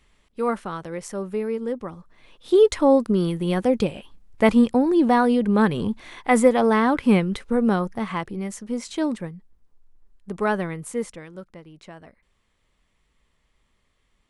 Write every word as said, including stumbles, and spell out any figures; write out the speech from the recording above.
Your father is so very liberal. He told me the other day that he only valued money as it allowed him to promote the happiness of his children." The brother and sister looked at each other.